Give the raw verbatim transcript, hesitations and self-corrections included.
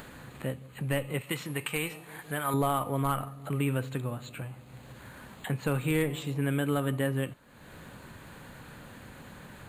that, that if this is the case, then Allah will not leave us to go astray. And so here she's in the middle of a desert.